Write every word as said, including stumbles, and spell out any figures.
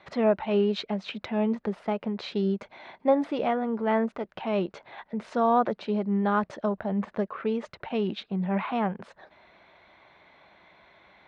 to her page as she turned the second sheet. Nancy Ellen glanced at Kate and saw that she had not opened the creased page in her hands.